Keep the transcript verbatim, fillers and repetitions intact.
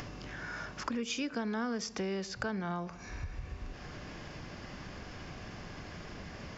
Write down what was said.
включи канал стс канал